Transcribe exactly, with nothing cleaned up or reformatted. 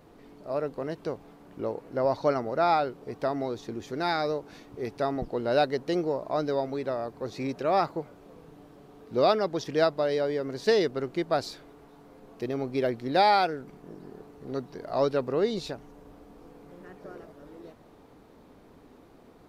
Ahora con esto lo, le bajó la moral, estamos desilusionados, estamos con la edad que tengo, ¿a dónde vamos a ir a conseguir trabajo? Nos dan una posibilidad para ir a Villa Mercedes, pero ¿qué pasa? Tenemos que ir a alquilar a otra provincia.